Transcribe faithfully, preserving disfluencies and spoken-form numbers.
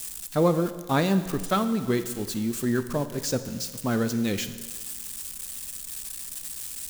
However, I am profoundly grateful to you for your prompt acceptance of my resignation.